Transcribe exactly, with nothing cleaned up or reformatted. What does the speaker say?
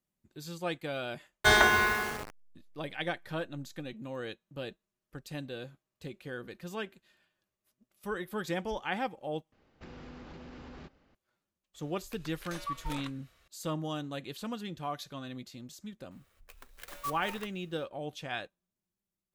This is like uh, like I got cut and I'm just gonna ignore it, but pretend to take care of it. Cause like, for for example, I have all. So what's the difference between someone like if someone's being toxic on the enemy team, just mute them. Why do they need to all chat